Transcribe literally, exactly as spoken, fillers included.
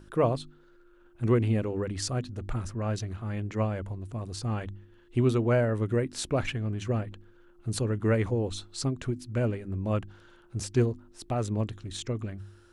grass, and when he had already sighted the path rising high and dry upon the farther side, he was aware of a great splashing on his right, and saw a grey horse sunk to its belly in the mud and still spasmodically struggling.